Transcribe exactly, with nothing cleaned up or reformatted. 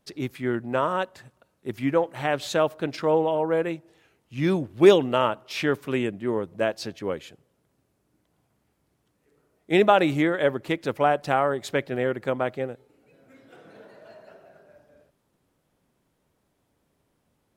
if you're not, if you don't have self-control already, you will not cheerfully endure that situation. Anybody here ever kicked a flat tire expecting air to come back in it?